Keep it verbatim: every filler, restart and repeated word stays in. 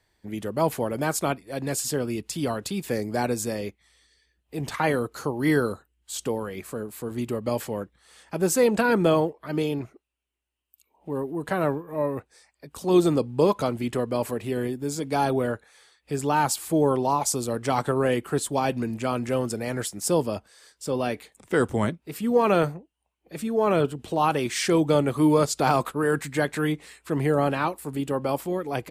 Vitor Belfort, and that's not necessarily a T R T thing. That is a entire career story for, for Vitor Belfort. At the same time, though, I mean, we're we're kind of uh, closing the book on Vitor Belfort here. This is a guy where his last four losses are Jacare, Chris Weidman, John Jones, and Anderson Silva. So, like, fair point. If you want to, if you want to plot a Shogun Rua style career trajectory from here on out for Vitor Belfort, like,